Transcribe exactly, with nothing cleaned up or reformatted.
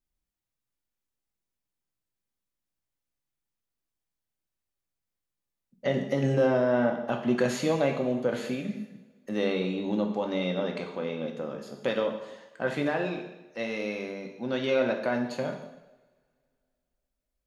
En, en la aplicación hay como un perfil de, y uno pone, ¿no?, de qué juega y todo eso. Pero al final eh, uno llega a la cancha